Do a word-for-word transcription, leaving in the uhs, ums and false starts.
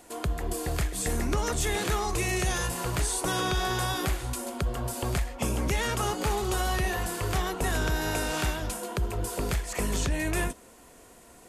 Все ночи долгие без сна, и небо полное огня. Скажи мне.